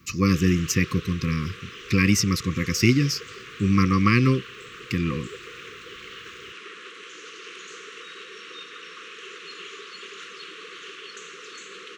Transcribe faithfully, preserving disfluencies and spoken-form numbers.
jugadas de Edin Dzeko contra, clarísimas contra Casillas, un mano a mano que lo...